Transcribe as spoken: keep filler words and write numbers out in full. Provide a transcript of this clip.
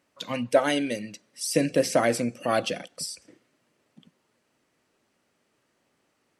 on diamond synthesizing projects.